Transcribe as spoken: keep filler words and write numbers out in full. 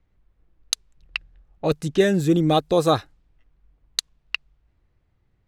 Otiken zuni matosa